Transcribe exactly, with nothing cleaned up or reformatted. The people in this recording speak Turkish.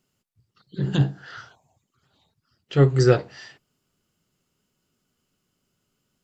Çok güzel.